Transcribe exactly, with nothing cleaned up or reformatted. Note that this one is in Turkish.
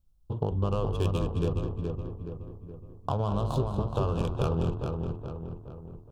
Onlara atıyor diye biliyorum. Ama nasıl kurtaracaklar bunu?